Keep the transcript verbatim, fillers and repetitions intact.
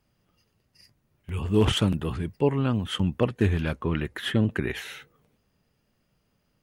Los dos santos de Portland son parte de la colección Cres.